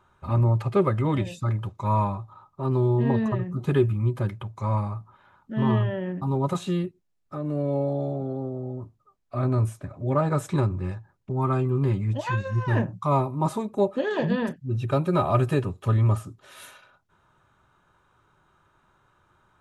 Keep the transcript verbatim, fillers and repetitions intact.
あの、例えば料理しうん。たりとか、あの、うまあ、軽くん。テレビ見たりとか、うまあ、あん。の、私、あのあれなんですね、お笑いが好きなんで、お笑いのね、YouTube 見たりとか、まあ、そういうこう、うん。うん。時間っていうのはある程度取ります。